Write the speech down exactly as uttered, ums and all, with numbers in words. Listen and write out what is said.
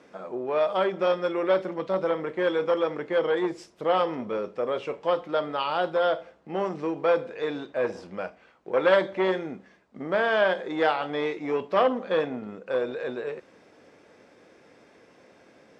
وأيضا الولايات المتحدة الأمريكية، الإدارة الأمريكية، الرئيس ترامب، تراشقات لم نعهدها منذ بدء الأزمة. ولكن ما يعني يطمئن